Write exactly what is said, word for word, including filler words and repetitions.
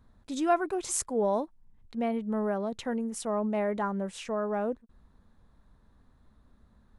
Did you ever go to school? Demanded Marilla, turning the sorrel mare down the shore road.